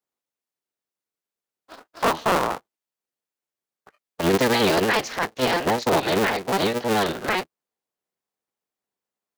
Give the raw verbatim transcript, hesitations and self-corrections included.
哈哈，我们这边有奶茶店，但是我没买过，因为他们卖